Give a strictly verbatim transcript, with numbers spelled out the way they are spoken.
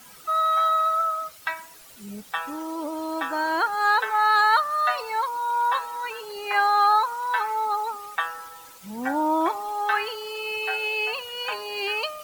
예쁘가 마요